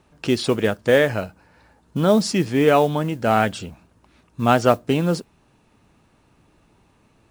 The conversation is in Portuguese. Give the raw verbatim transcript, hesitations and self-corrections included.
que sobre a terra não se vê a humanidade, mas apenas